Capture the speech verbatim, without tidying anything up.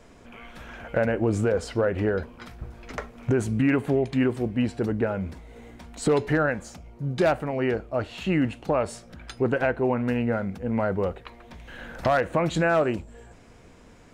And it was this right here. This beautiful, beautiful beast of a gun. So appearance, definitely a, a huge plus with the Echo One minigun in my book. All right, functionality.